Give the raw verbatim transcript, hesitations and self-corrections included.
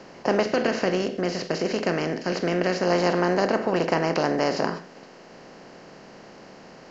També es pot referir més específicament als membres de la Germandat Republicana Irlandesa.